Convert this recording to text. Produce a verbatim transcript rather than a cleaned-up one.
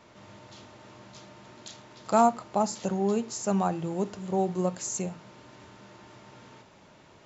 как построить самолет в роблоксе